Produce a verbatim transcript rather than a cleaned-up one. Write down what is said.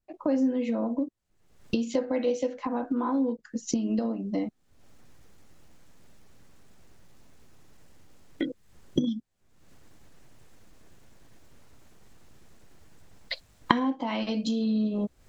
coisa no jogo. E se eu perdesse, eu ficava maluca, assim, doida. Ah, tá. É de